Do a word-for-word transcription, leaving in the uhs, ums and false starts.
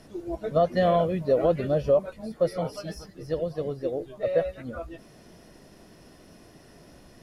vingt et un rue des Rois de Majorque, soixante-six, zéro zéro zéro à Perpignan